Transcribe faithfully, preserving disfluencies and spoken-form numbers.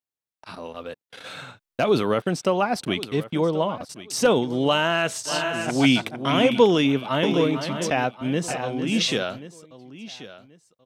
I love it. That was a reference to last week, if you're lost. So last, last week, week, I believe I'm going to tap Miss Alicia